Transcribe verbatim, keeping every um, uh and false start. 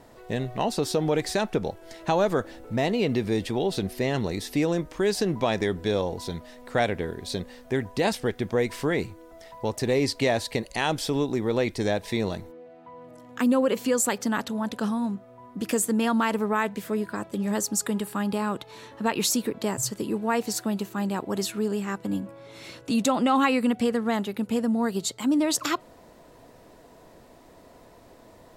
and also somewhat acceptable. However, many individuals and families feel imprisoned by their bills and creditors, and they're desperate to break free. Well, today's guest can absolutely relate to that feeling. I know what it feels like to not to want to go home, because the mail might have arrived before you got there, and your husband's going to find out about your secret debts, or that your wife is going to find out what is really happening, that you don't know how you're going to pay the rent or you're going to pay the mortgage. I mean, there's... Ap-